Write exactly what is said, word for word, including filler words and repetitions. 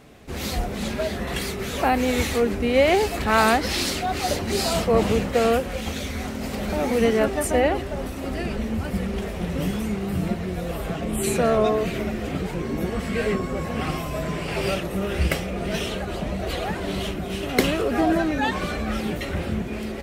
পানির উপর দিয়ে হাঁস কবুতর উড়ে যাচ্ছে। সো